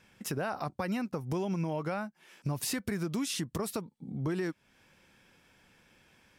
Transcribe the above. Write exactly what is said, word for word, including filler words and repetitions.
Да, оппонентов было много, но все предыдущие просто были...